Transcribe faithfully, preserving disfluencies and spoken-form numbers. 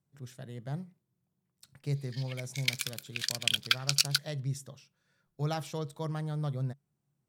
Ciprus felében. Két év múlva lesz német szövetségi parlamenti választás. Egy biztos. Olaf Scholz kormányon nagyon